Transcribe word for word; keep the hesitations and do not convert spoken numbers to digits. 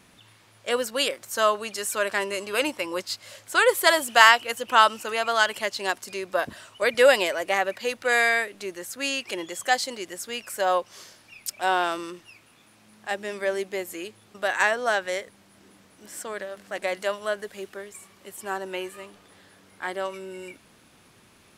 it was weird. So we just sort of kind of didn't do anything, which sort of set us back. It's a problem, so we have a lot of catching up to do, but we're doing it. Like, I have a paper due this week and a discussion due this week, so um, I've been really busy. But I love it, sort of. Like, I don't love the papers. It's not amazing. I don't